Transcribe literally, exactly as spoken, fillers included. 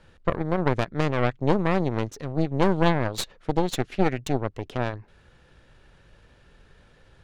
But remember that men erect new monuments and leave new laurels for those who fear to do what they can.